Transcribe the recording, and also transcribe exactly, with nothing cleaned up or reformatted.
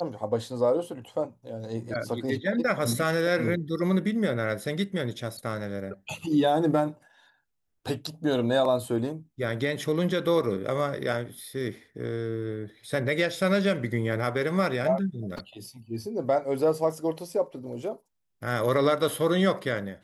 Ha, başınız ağrıyorsa lütfen yani ya, sakın. Gideceğim de hastanelerin durumunu bilmiyorsun herhalde. Sen gitmiyorsun hiç hastanelere. Yani ben pek gitmiyorum, ne yalan söyleyeyim. Yani genç olunca doğru ama yani şey, e, sen de yaşlanacaksın bir gün yani haberin var yani bundan. Kesin kesin de ben özel sağlık sigortası yaptırdım hocam. Ha, oralarda sorun yok yani.